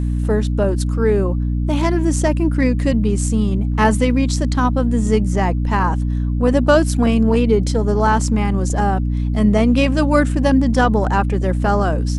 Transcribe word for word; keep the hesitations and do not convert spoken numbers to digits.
First boat's crew. The head of the second crew could be seen as they reached the top of the zigzag path, where the boatswain waited till the last man was up, and then gave the word for them to double after their fellows.